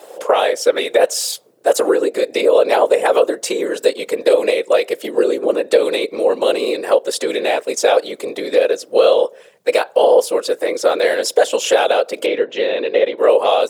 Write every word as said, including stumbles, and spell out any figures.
price. I mean, that's that's a really good deal. And now they have other tiers that you can donate. Like if you really want to donate more money and help the student athletes out, you can do that as well. They got all sorts of things on there. And a special shout out to Gator Gin and Eddie Rojas.